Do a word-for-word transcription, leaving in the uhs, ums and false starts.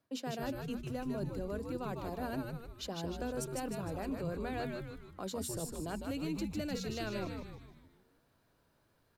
शारांत इतल्या मध्यवर्ती वाठारांत शांत रस्त्यार भाड्यान घर मेळत अशें सपनांत लेगीत चिंतलें नाशिल्लें हांवें.